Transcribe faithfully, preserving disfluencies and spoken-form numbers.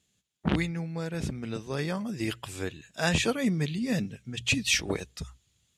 Win umi ara temleḍ aya ad yeqbel ɛecra imelyan, mačči d cwiṭ.